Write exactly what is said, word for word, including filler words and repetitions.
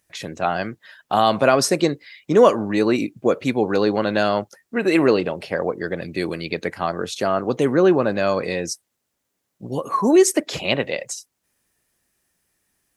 action time. Um, but I was thinking, you know what really, what people really want to know? Really, they really don't care what you're going to do when you get to Congress, John. What they really want to know is, what, who is the candidate?